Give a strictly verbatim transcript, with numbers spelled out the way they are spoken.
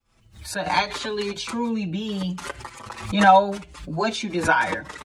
to actually truly be, you know, what you desire.